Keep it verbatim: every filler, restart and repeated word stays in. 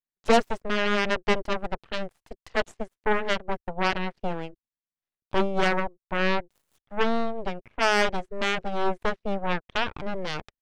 just as Mariana bent over the prince to touch his forehead with the water of healing. The yellow bird screamed and cried as madly as if he were caught in a net.